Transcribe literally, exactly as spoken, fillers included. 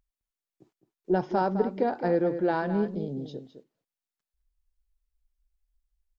La fabbrica aeroplani Ing.